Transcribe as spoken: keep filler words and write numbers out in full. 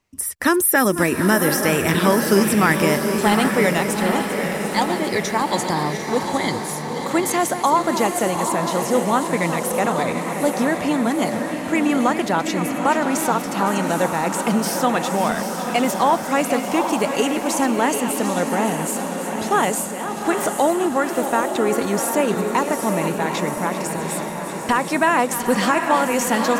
Come celebrate Mother's Day at Whole Foods Market. Planning for your next trip? Elevate your travel style with Quince. Quince has all the jet-setting essentials you'll want for your next getaway, like European linen, premium luggage options, buttery soft Italian leather bags, and so much more. And is all priced at fifty to eighty percent less than similar brands. Plus, Quince only works with factories that use safe and ethical manufacturing practices. Pack your bags with high-quality essentials